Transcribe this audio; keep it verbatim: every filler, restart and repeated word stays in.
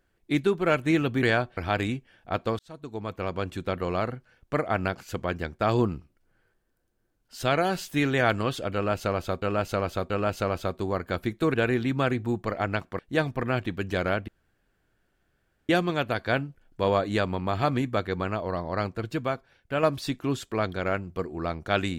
Itu berarti lebih ya per hari atau satu koma delapan juta dolar per anak sepanjang tahun. Sarah Stylianos adalah salah satu salah satu salah satu warga Victor dari lima ribu per anak per, yang pernah dipenjara. Ia mengatakan bahwa ia memahami bagaimana orang-orang terjebak dalam siklus pelanggaran berulang kali.